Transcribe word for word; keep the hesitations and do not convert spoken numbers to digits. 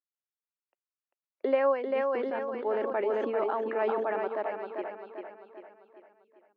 Leo es Leo es usando un poder parecido a un rayo para matar a Kitty.